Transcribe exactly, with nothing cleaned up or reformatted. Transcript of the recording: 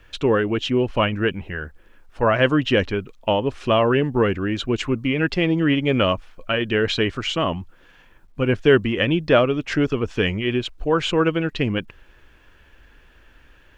story which you will find written here. For I have rejected all the flowery embroideries which would be entertaining reading enough, I dare say, for some. But if there be any doubt of the truth of a thing, it is poor sort of entertainment